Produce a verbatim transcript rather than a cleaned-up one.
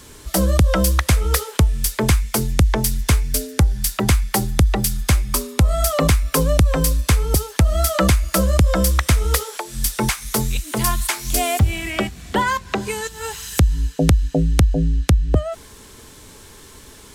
Intoxicated by you.